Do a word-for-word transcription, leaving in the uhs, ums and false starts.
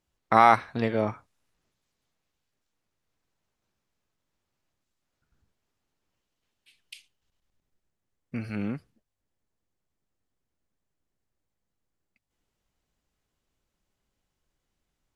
Ah, legal. Uhum.